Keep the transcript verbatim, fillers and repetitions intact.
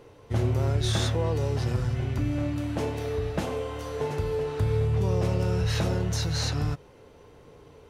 You might swallow them while I fantasize.